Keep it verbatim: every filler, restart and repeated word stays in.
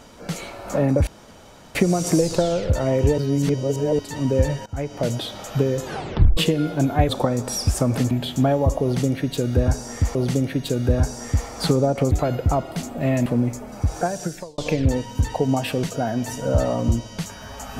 And a few months later, I realized it was on the iPad. The chin and I was quite something. My work was being featured there. Was being featured there. So that was iPad up and for me. I prefer working with commercial clients. Um,